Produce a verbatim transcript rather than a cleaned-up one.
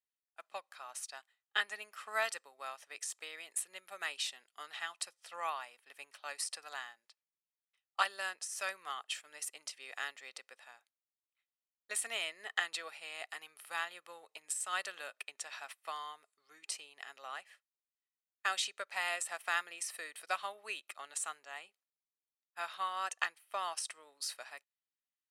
a podcaster, and an incredible wealth of experience and information on how to thrive living close to the land. I learnt so much from this interview Andrea did with her. Listen in and you'll hear an invaluable insider look into her farm routine and life, how she prepares her family's food for the whole week on a Sunday, her hard and fast rules for her,